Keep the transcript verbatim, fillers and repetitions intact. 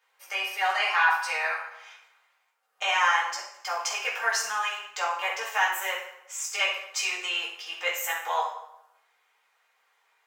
if they feel they have to. And don't take it personally. Don't get defensive. Stick to the keep it simple.